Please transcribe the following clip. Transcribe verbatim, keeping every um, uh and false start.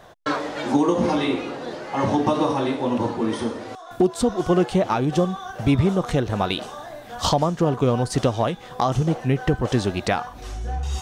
গৌৰৱশালী আৰু সৌভাগ্যশালী অনুভৱ কৰিছোঁ। উৎসৱ উপলক্ষে আয়োজন বিভিন্ন খেল ধেমালি, সমান্তৰালকৈ অনুষ্ঠিত হয় আধুনিক নৃত্য প্ৰতিযোগিতা।